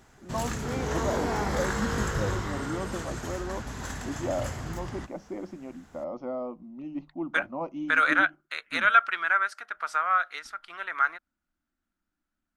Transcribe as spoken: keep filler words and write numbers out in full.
No sé, nervioso, me acuerdo. Decía, no sé qué hacer, señorita. O sea, mil disculpas, pero, ¿no? Y, pero era, y... ¿era la primera vez que te pasaba eso aquí en Alemania?